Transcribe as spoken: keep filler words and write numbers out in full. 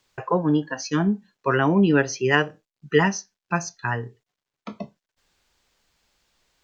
Comunicación por la Universidad Blaise Pascal.